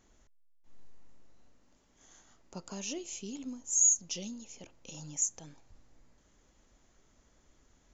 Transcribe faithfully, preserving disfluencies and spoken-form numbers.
покажи фильмы с дженнифер энистон